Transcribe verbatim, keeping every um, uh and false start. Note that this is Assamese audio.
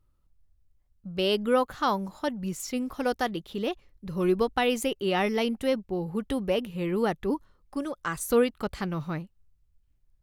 বেগ ৰখা অংশত বিশৃংখলতা দেখিলে ধৰিব পাৰি যে এয়াৰলাইনটোৱে বহুতো বেগ হেৰুওৱাটো কোনো আচৰিত কথা নহয়।